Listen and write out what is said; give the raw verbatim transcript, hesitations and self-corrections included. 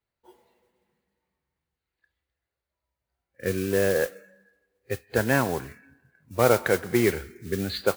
التناول بركة كبيرة بنستقبل